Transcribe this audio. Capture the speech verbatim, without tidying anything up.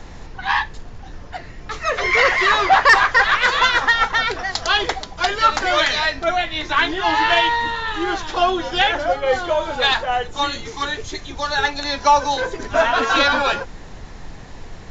I looked at it! I went his ankles, mate! He was closed then! Yeah, you've got to, you've got to angle your goggles! That's the other one.